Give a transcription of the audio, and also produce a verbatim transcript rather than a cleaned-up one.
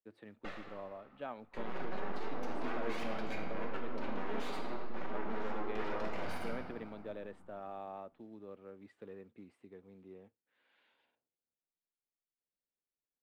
Situazione in cui si trova. Già un conto sicuramente per il mondiale resta Tudor, viste le tempistiche, quindi